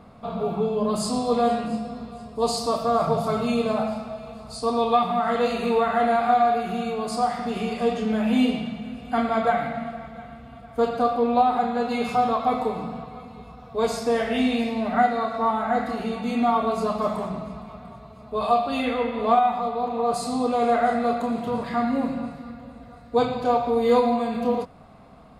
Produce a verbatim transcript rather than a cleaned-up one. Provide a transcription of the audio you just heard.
ربه رسولا واصطفاه خليلا صلى الله عليه وعلى آله وصحبه أجمعين. أما بعد، فاتقوا الله الذي خلقكم واستعينوا على طاعته بما رزقكم وأطيعوا الله والرسول لعلكم ترحمون واتقوا يوما ترحمون